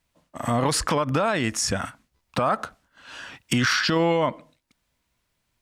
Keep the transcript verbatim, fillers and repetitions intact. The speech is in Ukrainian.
розкладається, так? І що